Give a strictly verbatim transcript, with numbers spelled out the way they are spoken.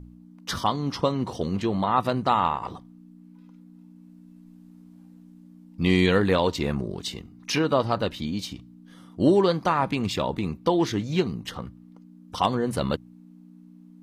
长川恐就麻烦大了。女儿了解母亲，知道她的脾气，无论大病小病都是硬撑，旁人怎么